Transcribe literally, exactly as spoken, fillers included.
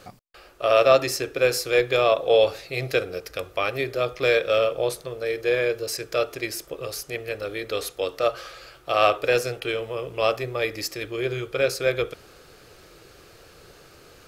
Radi se pre svega o internet kampanji, dakle osnovna ideja je da se ta tri snimljena video spota prezentuju mladima i distribuiraju pre svega